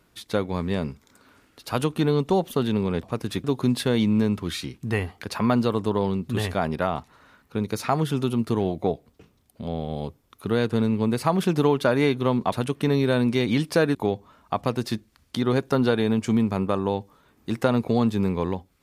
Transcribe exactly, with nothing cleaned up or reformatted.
자고 하면 자족 기능은 또 없어지는 거네. 아파트집도 근처에 있는 도시. 네. 그러니까 잠만 자러 들어오는 도시가 네. 아니라 그러니까 사무실도 좀 들어오고 어 그래야 되는 건데 사무실 들어올 자리에 그럼 자족 기능이라는 게 일자리고 아파트 짓기로 했던 자리에는 주민 반발로 일단은 공원 짓는 걸로